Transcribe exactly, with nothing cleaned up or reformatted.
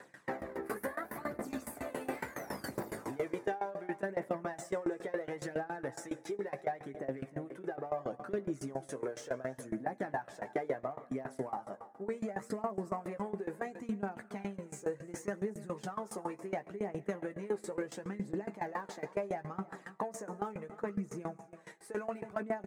Bienvenue, bulletin d'information locale et régionale, c'est Kim Lacaille qui est avec nous. Tout d'abord, collision sur le chemin du Lac-à-Marche à Cayama hier soir. Oui, hier soir, aux environs de vingt et une heures quinze, les services d'urgence ont été appelés à intervenir sur le chemin du Lac-à-Marche à Cayama concernant une collision. Selon les premières